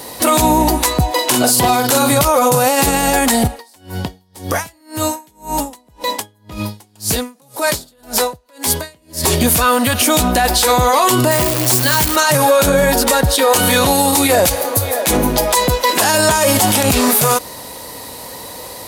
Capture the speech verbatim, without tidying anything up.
through a spark of your awareness. Brand new, simple questions, open space. You found your truth at your own pace. Not my words, but your view, yeah. That light came from